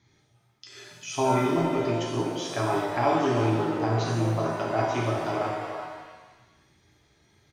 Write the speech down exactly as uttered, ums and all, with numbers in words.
Sol viure en petits grups que mai acaben d'alimentar-se d'invertebrats i vertebrats.